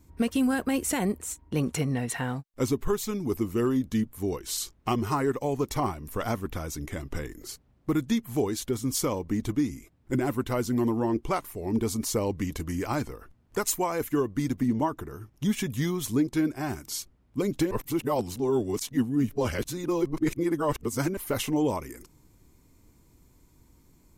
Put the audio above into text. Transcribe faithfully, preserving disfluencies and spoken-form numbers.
Making work make sense? LinkedIn knows how. As a person with a very deep voice, I'm hired all the time for advertising campaigns. But a deep voice doesn't sell B two B, and advertising on the wrong platform doesn't sell B two B either. That's why if you're a B two B marketer, you should use LinkedIn ads. LinkedIn with your professional audience.